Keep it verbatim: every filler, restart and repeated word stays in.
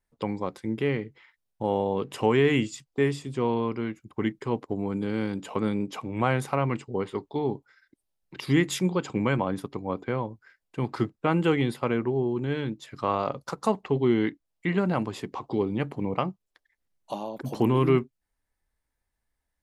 것 같은 게 어 저의 이십 대 시절을 좀 돌이켜 보면은 저는 정말 사람을 좋아했었고 주위에 친구가 정말 많이 있었던 것 같아요. 좀 극단적인 사례로는 제가 카카오톡을 일 년에 한 번씩 바꾸거든요, 번호랑. 아 그 번호를? 번호를